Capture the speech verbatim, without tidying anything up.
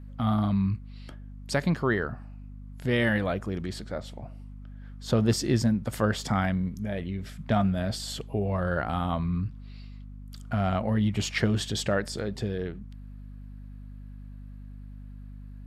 Um, second career, very likely to be successful. So this isn't the first time that you've done this, or um, uh, or you just chose to start uh, to